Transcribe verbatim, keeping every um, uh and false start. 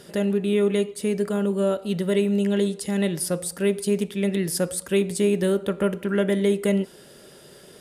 താൻ video like ചെയ്ത് കാണുക. ഇതുവരെയും നിങ്ങൾ ഈ ചാനൽ സബ്സ്ക്രൈബ് ചെയ്തിട്ടില്ലെങ്കിൽ സബ്സ്ക്രൈബ് ചെയ്ത് തൊട്ടടുത്തുള്ള ബെല്ലൈക്കൺ